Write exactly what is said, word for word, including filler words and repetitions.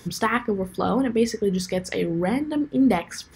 Stack Overflow, and it basically just gets a random index